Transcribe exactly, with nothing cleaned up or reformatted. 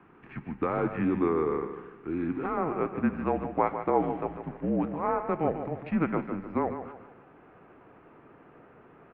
dificuldade, ela... Ah, a televisão do quarto tal não está muito boa. Ah, tá bom, então tira aquela televisão.